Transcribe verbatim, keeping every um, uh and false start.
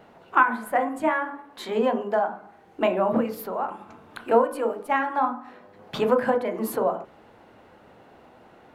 二十三家直营的美容会所，有九家呢皮肤科诊所。